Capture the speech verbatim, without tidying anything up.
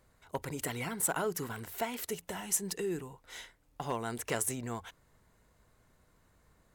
op een Italiaanse auto van vijftigduizend euro. Holland Casino.